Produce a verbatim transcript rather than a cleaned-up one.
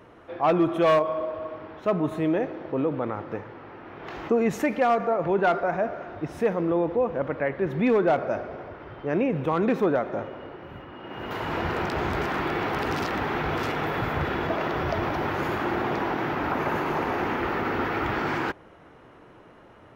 आलू चॉप सब उसी में वो लोग बनाते हैं। तो इससे क्या होता हो जाता है, इससे हम लोगों को हेपेटाइटिस बी हो जाता है, यानी जॉन्डिस हो जाता है।